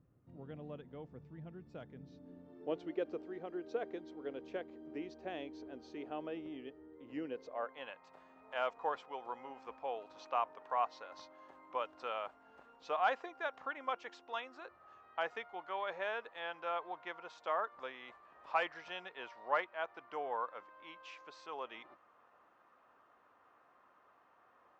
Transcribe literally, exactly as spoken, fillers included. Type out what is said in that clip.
We're going to let it go for three hundred seconds. Once we get to three hundred seconds, we're going to check these tanks and see how many uni units are in it. And of course, we'll remove the pole to stop the process. But uh, so I think that pretty much explains it. I think we'll go ahead and uh, we'll give it a start. The hydrogen is right at the door of each facility.